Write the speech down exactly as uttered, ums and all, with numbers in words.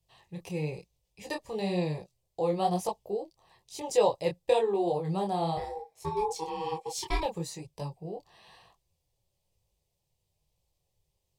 이렇게 휴대폰을 얼마나 썼고 심지어 앱별로 얼마나 썼는지를 시간을 볼 수 있다고